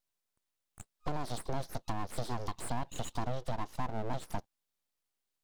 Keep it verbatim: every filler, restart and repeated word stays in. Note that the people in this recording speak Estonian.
Enesestmõistetavalt sisaldaks see otsust ka riigireformi mõistet.